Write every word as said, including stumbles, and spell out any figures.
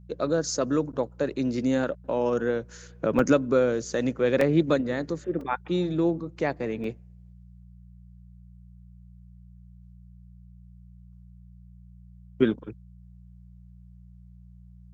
अगर सब लोग डॉक्टर इंजीनियर और अ, मतलब अ, सैनिक वगैरह ही बन जाएं तो फिर बाकी लोग क्या करेंगे? बिल्कुल।